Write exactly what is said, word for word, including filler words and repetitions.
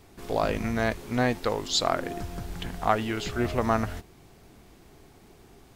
apply na NATO side. I use Rifleman